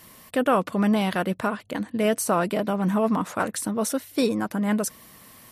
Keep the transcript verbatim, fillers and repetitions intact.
dag promenerade i parken, ledsagad av en hovmarschalk som var så fin att han endast